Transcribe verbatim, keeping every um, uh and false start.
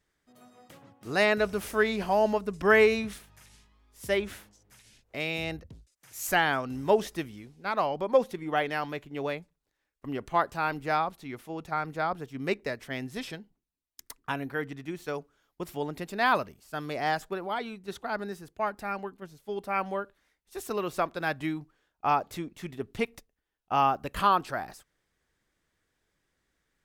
Land of the free, home of the brave, safe and sound. Most of you, not all, but most of you right now making your way from your part-time jobs to your full-time jobs. As you make that transition, I'd encourage you to do so with full intentionality. Some may ask, why are you describing this as part-time work versus full-time work? It's just a little something I do uh, to, to depict uh, the contrast.